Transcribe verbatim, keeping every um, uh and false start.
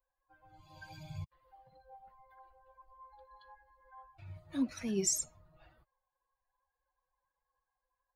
No, please.